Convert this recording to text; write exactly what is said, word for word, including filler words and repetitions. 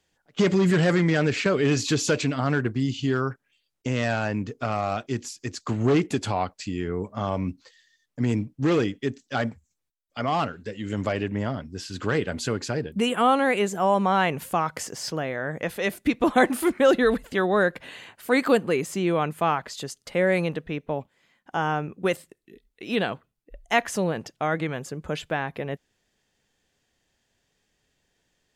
I can't believe you're having me on the show. It is just such an honor to be here. And uh, it's it's great to talk to you. Um, I mean, really, it, I'm, I'm honored that you've invited me on. This is great. I'm so excited. The honor is all mine, Fox Slayer. If if people aren't familiar with your work, frequently see you on Fox just tearing into people um, with, you know, excellent arguments and pushback. And it